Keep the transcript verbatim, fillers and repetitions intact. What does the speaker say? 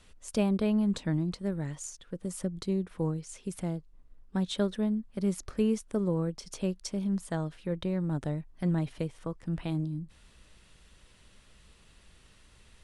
Standing and turning to the rest with a subdued voice, he said, "My children, it has pleased the Lord to take to himself your dear mother and my faithful companion."